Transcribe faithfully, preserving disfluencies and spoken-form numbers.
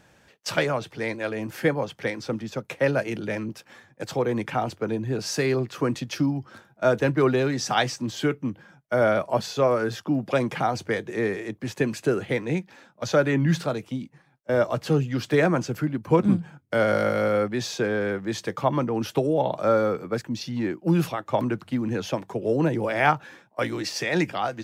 treårsplan eller en femårsplan, som de så kalder et eller andet. Jeg tror, den i Carlsberg, den her Sail toogtyve. Uh, den blev lavet i seksten sytten, uh, og så skulle bringe Carlsberg et, et bestemt sted hen, ikke? Og så er det en ny strategi. Uh, og så justerer man selvfølgelig på den, mm. uh, hvis, uh, hvis der kommer nogle store, uh, hvad skal man sige, udefra kommende begivenheder, som corona jo er, og jo i særlig grad,